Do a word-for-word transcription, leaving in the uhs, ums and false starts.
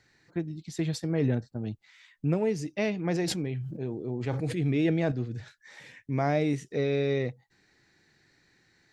acredito que seja semelhante também. Não existe... É, mas é isso mesmo. Eu, eu já confirmei a minha dúvida. Mas... É...